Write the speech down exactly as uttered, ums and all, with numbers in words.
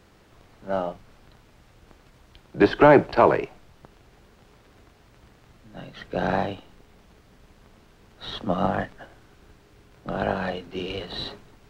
No. Describe Tully. Nice guy. Smart. A lot of ideas.